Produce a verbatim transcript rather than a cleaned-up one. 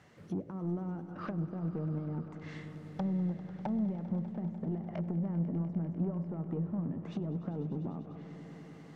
Vi alla skämtar alltid om mig att om, om vi är på en fest eller ett event eller vad som helst, jag står alltid i hörnet helt själv och bara